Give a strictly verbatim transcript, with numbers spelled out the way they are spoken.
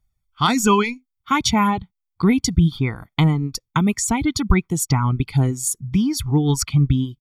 Hi, Zoe. Hi, Chad. Great to be here. And I'm excited to break this down because these rules can be